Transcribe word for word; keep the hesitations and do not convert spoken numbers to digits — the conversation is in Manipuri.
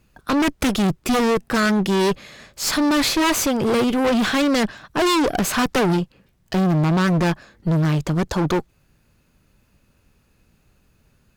ꯑꯃꯠꯇꯒꯤ ꯇꯤꯜ ꯀꯥꯡꯒꯤ ꯁꯃꯁ꯭ꯌꯥꯁꯤꯡ ꯂꯩꯔꯣꯏ ꯍꯥꯏꯅ ꯑꯩ ꯑꯥꯁꯥ ꯇꯧꯏ꯫ ꯑꯩꯅ ꯃꯃꯥꯡꯗ ꯅꯨꯡꯉꯥꯏꯇꯕ ꯊꯧꯗꯣꯛ